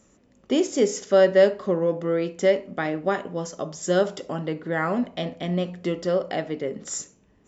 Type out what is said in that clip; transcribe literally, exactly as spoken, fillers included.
This is further corroborated by what was observed on the ground and anecdotal evidence